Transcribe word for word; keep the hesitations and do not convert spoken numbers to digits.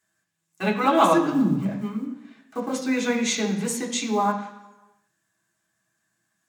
Regulowała. Rezygnuje. Mhm. Po prostu jeżeli się wysyciła,